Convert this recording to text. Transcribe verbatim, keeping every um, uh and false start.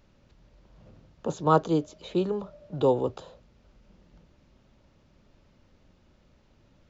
посмотреть фильм довод